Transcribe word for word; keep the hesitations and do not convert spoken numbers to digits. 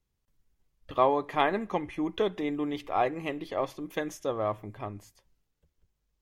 Traue keinem Computer, den du nicht eigenhändig aus dem Fenster werfen kannst.